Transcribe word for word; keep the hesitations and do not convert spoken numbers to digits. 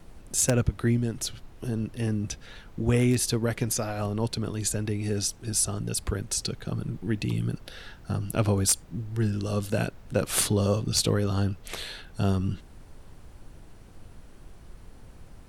set up agreements and and ways to reconcile, and ultimately sending his his son, this prince, to come and redeem. And um, I've always really loved that that flow of the storyline. Um,